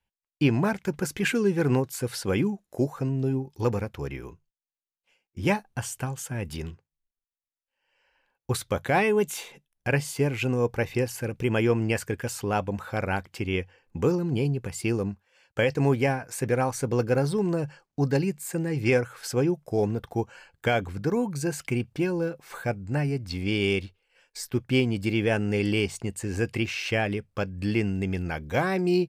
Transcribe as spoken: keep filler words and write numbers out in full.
и Марта поспешила вернуться в свою кухонную лабораторию. Я остался один. Успокаивать рассерженного профессора при моем несколько слабом характере было мне не по силам, поэтому я собирался благоразумно удалиться наверх в свою комнатку, как вдруг заскрипела входная дверь. Ступени деревянной лестницы затрещали под длинными ногами,